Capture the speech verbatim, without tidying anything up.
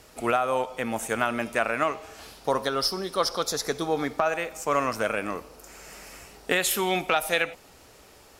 vinculado emocionalmente a Renault, porque los únicos coches que tuvo mi padre fueron los de Renault. Es un placer